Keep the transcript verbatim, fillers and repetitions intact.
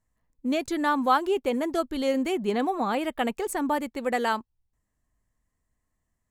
நேற்று நாம் வாங்கிய தென்னந்தோப்பிலிருந்தே தினமும் ஆயிரக்கணக்கில் சம்பாதித்து விடலாம்.